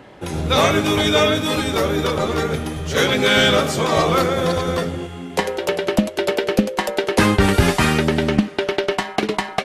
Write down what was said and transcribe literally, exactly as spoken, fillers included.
Dali duri dali duri dali dali Şeline nazzale